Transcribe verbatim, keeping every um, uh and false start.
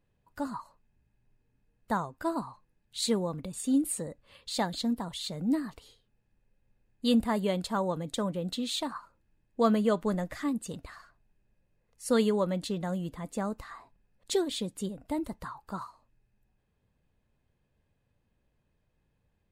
告。祷告是我们的心思上升到神那里，因他远超我们众人之上，我们又不能看见他，所以我们只能与他交谈，这是简单的祷告。